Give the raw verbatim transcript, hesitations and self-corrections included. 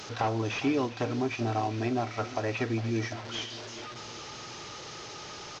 Taula així, el terme generalment es refereix a videojocs.